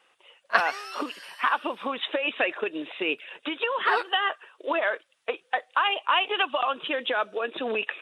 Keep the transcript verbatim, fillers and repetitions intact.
uh, who, half of whose face I couldn't see. Did you have that where I, I, I did a volunteer job once a week